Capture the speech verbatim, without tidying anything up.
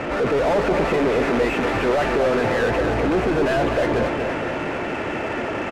but they also contain the information to direct their own inheritance, and this is an aspect of